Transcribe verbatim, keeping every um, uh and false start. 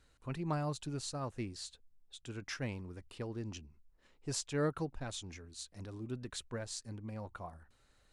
Twenty miles to the southeast stood a train with a killed engine, hysterical passengers, and a looted express and mail car.